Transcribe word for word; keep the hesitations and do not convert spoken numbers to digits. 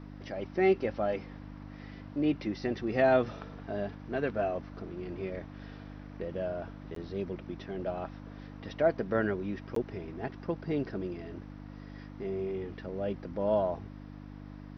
which I think if I need to, since we have uh, another valve coming in here that uh, is able to be turned off. To start the burner we use propane. That's propane coming in, and to light the ball